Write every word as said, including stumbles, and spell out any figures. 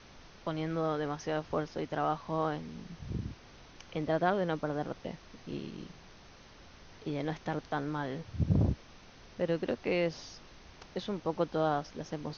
poniendo demasiado esfuerzo y trabajo en, en tratar de no perderte y, y de no estar tan mal. Pero creo que es, es un poco todas las emociones